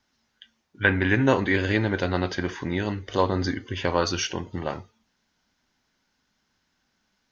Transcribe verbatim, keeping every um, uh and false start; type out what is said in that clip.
Wenn Melinda und Irene miteinander telefonieren, plaudern sie üblicherweise stundenlang.